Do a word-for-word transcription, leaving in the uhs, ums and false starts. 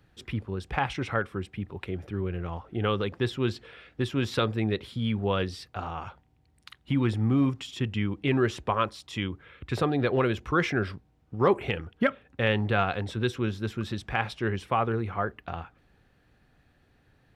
his people. His pastor's heart for his people came through in it all. You know, like this was this was something that he was uh, he was moved to do in response to to something that one of his parishioners wrote him. Yep. And uh, and so this was this was his pastor, his fatherly heart. Uh,